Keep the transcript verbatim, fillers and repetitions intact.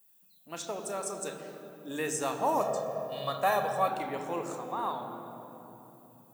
מה שאתה רוצה לעשות זה לזהות מתי הבחורה כביכול חמה או